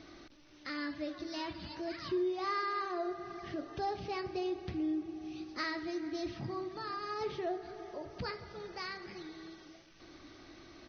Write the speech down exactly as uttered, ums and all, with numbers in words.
Avec l'air que tu as, je peux faire des plumes. Avec des fromages au poisson d'avril.